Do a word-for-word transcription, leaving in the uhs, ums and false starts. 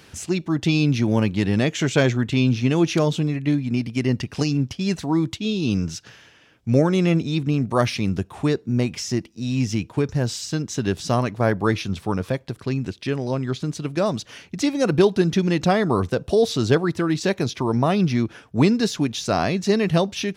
sleep routines. You want to get in exercise routines. You know what you also need to do? You need to get into clean teeth routines. Morning and evening brushing. The Quip makes it easy. Quip has sensitive sonic vibrations for an effective clean that's gentle on your sensitive gums. It's even got a built-in two-minute timer that pulses every thirty seconds to remind you when to switch sides, and it helps you